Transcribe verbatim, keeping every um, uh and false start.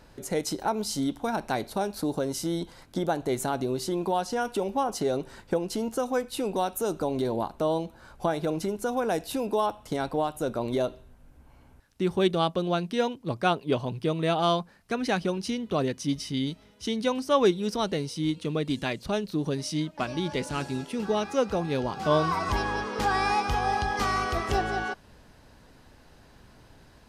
初七暗时配合大川处分师，举办第三场新歌声彰化情，乡亲做伙唱歌做公益活动，欢迎乡亲做伙来唱歌、听歌做公益。伫花坛饭园宫、鹿港玉凤宫了后，感谢乡亲大力支持，新庄所谓有线电视将要伫大川处分师办理第三场唱歌做公益活动。